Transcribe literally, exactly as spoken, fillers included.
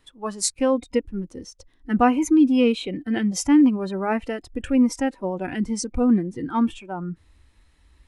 was a skilled diplomatist, and by his mediation an understanding was arrived at between the stadholder and his opponent in Amsterdam.